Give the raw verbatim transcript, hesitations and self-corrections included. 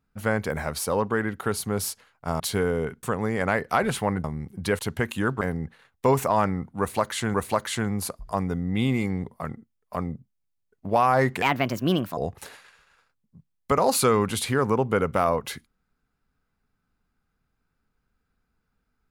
Advent and have celebrated Christmas uh, to differently. And I, I just wanted um, Diff to pick your brain both on reflection, reflections on the meaning, on on why Advent is meaningful, but also just hear a little bit about